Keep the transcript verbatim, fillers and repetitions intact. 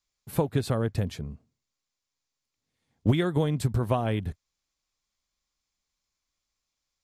focus our attention. We are going to provide